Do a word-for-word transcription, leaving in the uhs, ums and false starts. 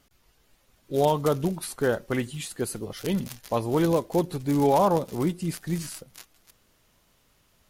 Уагадугское политическое соглашение позволило Кот-д'Ивуару выйти из кризиса.